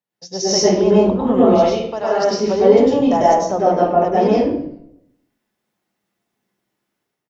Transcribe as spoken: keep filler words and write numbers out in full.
de seguiment cronològic per a les diferents unitats del Departament